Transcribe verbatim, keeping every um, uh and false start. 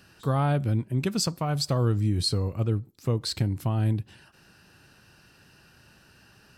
subscribe and, and give us a five-star review so other folks can find